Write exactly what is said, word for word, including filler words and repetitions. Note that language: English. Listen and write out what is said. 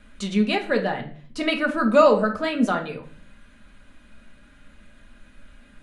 Did you give her then, to make her forgo her claims on you?